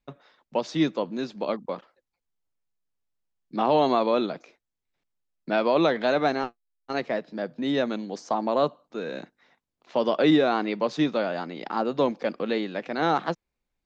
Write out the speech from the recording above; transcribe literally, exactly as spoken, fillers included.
بسيطة بنسبة أكبر. ما هو ما بقولك ما بقولك غالبا يعني أنا كانت مبنية من مستعمرات فضائية يعني بسيطة، يعني عددهم كان قليل، لكن أنا حاسس